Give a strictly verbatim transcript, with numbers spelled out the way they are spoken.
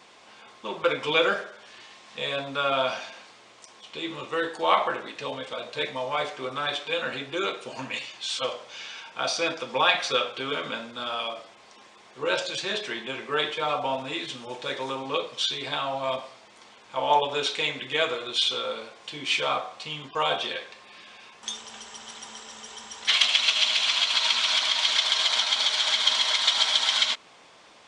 a little bit of glitter. And uh, Stephen was very cooperative. He told me if I'd take my wife to a nice dinner, he'd do it for me. So I sent the blanks up to him, and uh, the rest is history. He did a great job on these, and we'll take a little look and see how uh, how all of this came together, this uh, two-shop team project.